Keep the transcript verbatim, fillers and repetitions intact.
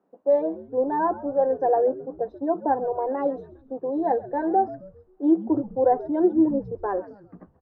Ell donava poders a la Diputació per nomenar i substituir alcaldes i corporacions municipals.